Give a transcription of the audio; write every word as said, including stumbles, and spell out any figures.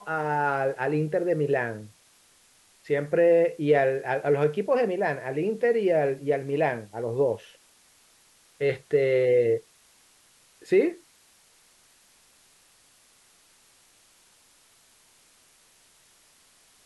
al, al Inter de Milán. Siempre, y al, a, a los equipos de Milán, al Inter y al, y al Milán, a los dos. Este, ¿sí?